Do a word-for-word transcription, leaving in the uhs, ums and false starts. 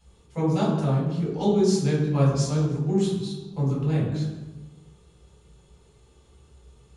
From that time, he always slept by the side of Ursus on the planks.